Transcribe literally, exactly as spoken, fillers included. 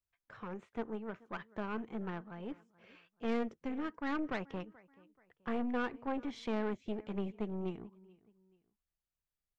constantly reflect on in my life, and they're not groundbreaking. I am not going to share with you anything new.